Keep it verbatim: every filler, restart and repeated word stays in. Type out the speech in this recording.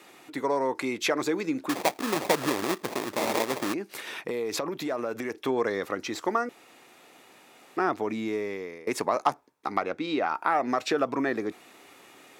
tutti coloro che ci hanno seguiti in questa prima stagione, così, e saluti al direttore Francesco Man Napoli e, e insomma a, a Maria Pia, a Marcella Brunelli che